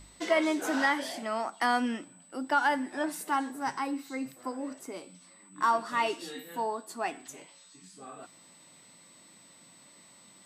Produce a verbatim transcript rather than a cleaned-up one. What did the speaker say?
We're going international. Um, we've got a Lufthansa A three forty, L H four twenty.